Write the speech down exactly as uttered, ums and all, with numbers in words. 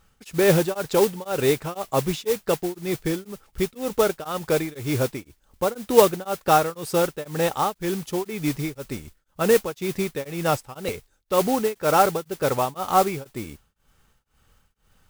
બે હજાર ચૌદમાં રેખા અભિષેક કપૂરની ફિલ્મ ફિતૂર પર કામ કરી રહી હતી, પરંતુ અજ્ઞાત કારણોસર તેમણે આ ફિલ્મ છોડી દીધી હતી અને પછીથી તેણીના સ્થાને તબુને કરારબદ્ધ કરવામાં આવી હતી.